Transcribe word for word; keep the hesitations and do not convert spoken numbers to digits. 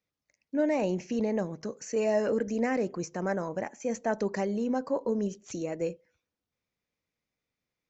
Non è infine noto se a ordinare questa manovra sia stato Callimaco o Milziade.